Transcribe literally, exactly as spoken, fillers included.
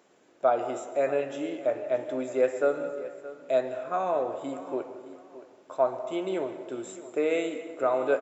by his energy and enthusiasm, and how he could continue to stay grounded